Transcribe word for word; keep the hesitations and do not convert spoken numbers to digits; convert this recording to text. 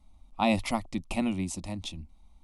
I attracted Kennedy's attention.